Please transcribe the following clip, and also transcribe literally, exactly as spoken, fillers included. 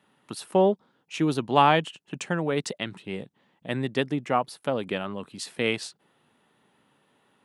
was full, she was obliged to turn away to empty it, and the deadly drops fell again on Loki's face.